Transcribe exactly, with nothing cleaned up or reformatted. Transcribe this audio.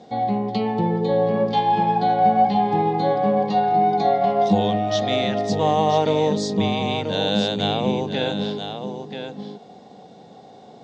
Kommst mir zwar aus meinen Augen,